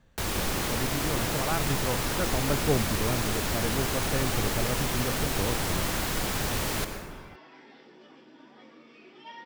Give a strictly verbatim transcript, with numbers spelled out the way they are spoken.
La decisione, però l'arbitro certo ha un bel compito, eh, deve stare molto attento, perché aveva tutti gli occhi addosso.